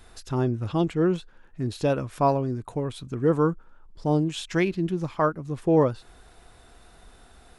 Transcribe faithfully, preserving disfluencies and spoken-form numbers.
This time the hunters, instead of following the course of the river, plunged straight into the heart of the forest.